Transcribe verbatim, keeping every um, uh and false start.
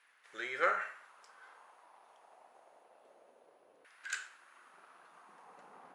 lever.